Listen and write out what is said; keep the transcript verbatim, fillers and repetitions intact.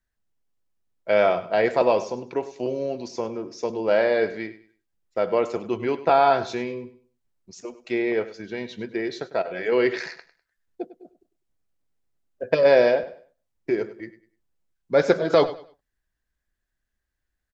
É, aí fala, ó, sono profundo, sono, sono leve, sabe? Olha, você dormiu tarde, hein? Não sei o quê. Eu falei assim, gente, me deixa, cara. Eu, hein? É. Eu, hein? Mas você faz algo.